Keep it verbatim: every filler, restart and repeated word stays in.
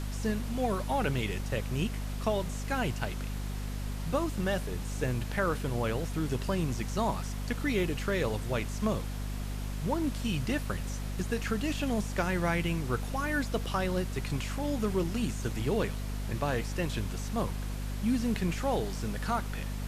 and more automated technique called sky typing. Both methods send paraffin oil through the plane's exhaust to create a trail of white smoke. One key difference is that traditional skywriting requires the pilot to control the release of the oil, and by extension the smoke, using controls in the cockpit.